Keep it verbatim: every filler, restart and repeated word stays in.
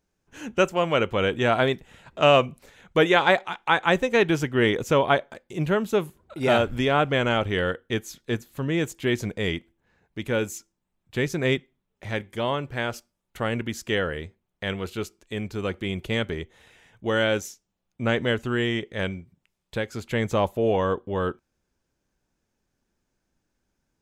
That's one way to put it. Yeah, I mean, um, but yeah, I, I, I think I disagree. So I, in terms of yeah. uh, the odd man out here, it's it's for me, it's Jason eight, because Jason eight had gone past trying to be scary and was just into like being campy, whereas Nightmare three and Texas Chainsaw four were